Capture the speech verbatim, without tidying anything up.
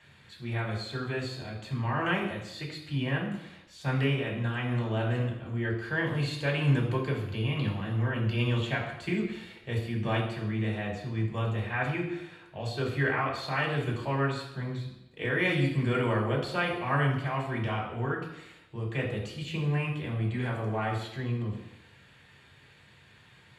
So we have a service uh, tomorrow night at six p m, Sunday at nine and eleven. We are currently studying the book of Daniel, and we're in Daniel chapter two if you'd like to read ahead. So we'd love to have you. Also, if you're outside of the Colorado Springs area, you can go to our website, r m calvary dot org, look at the teaching link, and we do have a live stream of